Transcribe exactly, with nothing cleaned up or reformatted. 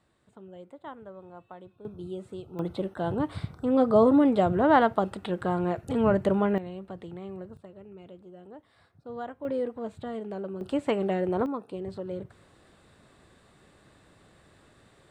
சமுதாயத்தை சார்ந்தவங்க, படிப்பு பிஎஸ்சி முடிச்சிருக்காங்க. இவங்க கவர்மெண்ட் ஜாபில் வேலை பார்த்துட்ருக்காங்க. இவங்களோட திருமண நிலையம் பார்த்திங்கன்னா இவங்களுக்கு செகண்ட் மேரேஜ் தாங்க. ஸோ வரக்கூடியவருக்கு ஃபஸ்ட்டாக இருந்தாலும் ஓகே, செகண்டாக இருந்தாலும் ஓகேன்னு சொல்லியிருக்கு.